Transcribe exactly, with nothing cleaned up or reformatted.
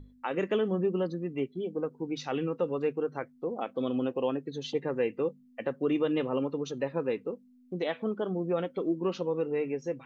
আগের কালের মুভিগুলো যদি দেখি, এগুলো খুবই শালীনতা বজায় করে থাকতো, আর তোমার মনে করো অনেক কিছু শেখা যাইতো, একটা পরিবার নিয়ে ভালো মতো বসে দেখা যাইতো। কিন্তু এখনকার মুভি অনেকটা উগ্র স্বভাবের হয়ে গেছে।